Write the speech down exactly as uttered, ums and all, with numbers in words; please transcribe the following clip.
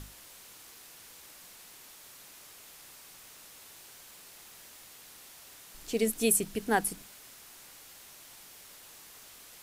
Через десять-пятнадцать